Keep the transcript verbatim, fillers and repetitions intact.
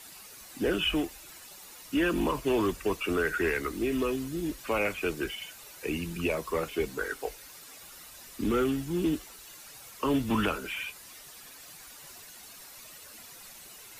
Nanso ye ma ho report na hwe no me mangu fire service e bi akra se bebo mangu ambulance